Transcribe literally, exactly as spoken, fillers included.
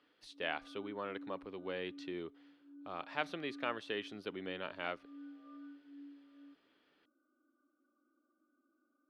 staff. So we wanted to come up with a way to uh, have some of these conversations that we may not have